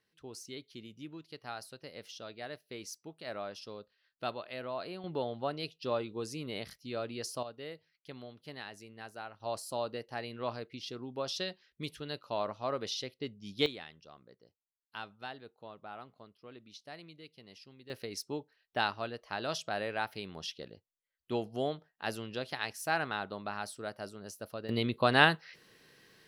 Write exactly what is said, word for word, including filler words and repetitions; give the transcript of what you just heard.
توصیه کلیدی بود که توسط افشاگر فیسبوک ارائه شد و با ارائه اون به عنوان یک جایگزین اختیاری ساده که ممکنه از این نظرها ساده ترین راه پیش رو باشه، میتونه کارها رو به شکل دیگه ای انجام بده. اول به کاربران کنترل بیشتری میده که نشون میده فیسبوک در حال تلاش برای رفع این مشکله. دوم، از اونجا که اکثر مردم به هر صورت از اون استفاده نمیکنن،